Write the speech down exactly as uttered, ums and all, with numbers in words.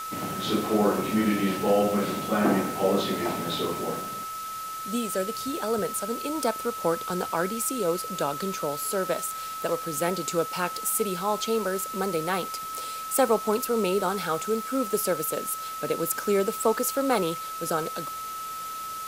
support and community involvement in planning, policy making, and so forth. These are the key elements of an in-depth report on the R D C O's dog control service that were presented to a packed City Hall chambers Monday night. Several points were made on how to improve the services, but it was clear the focus for many was on